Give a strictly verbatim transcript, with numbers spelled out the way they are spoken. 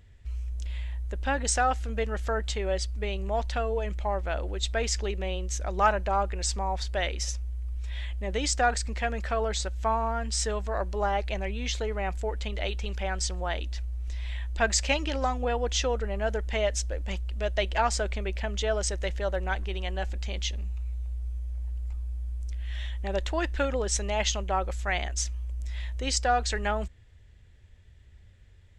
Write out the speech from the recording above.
The pug has often been referred to as being molto and parvo, which basically means a lot of dog in a small space. Now these dogs can come in colors of fawn, silver, or black, and they're usually around fourteen to eighteen pounds in weight. Pugs can get along well with children and other pets, but, but they also can become jealous if they feel they're not getting enough attention. Now the toy poodle is the national dog of France. These dogs are known